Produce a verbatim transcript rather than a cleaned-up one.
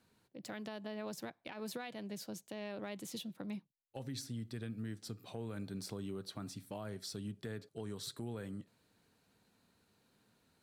it turned out that I was right, I was right, and this was the right decision for me. Obviously, you didn't move to Poland until you were twenty-five, so you did all your schooling.